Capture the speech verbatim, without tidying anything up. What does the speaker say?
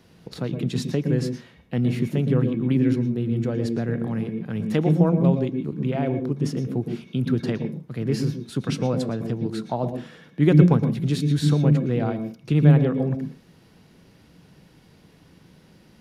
So you can just take this, and if you think your readers will maybe enjoy this better on a, on a table form, well, the, the A I will put this info into a table. Okay, this is super small, that's why the table looks odd. But you get the point, you can just do so much with A I. You can even add your own